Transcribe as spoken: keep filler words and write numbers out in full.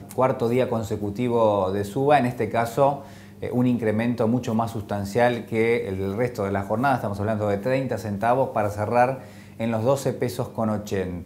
Cuarto día consecutivo de suba, en este caso eh, un incremento mucho más sustancial que el del resto de la jornada. Estamos hablando de treinta centavos para cerrar en los doce pesos con ochenta.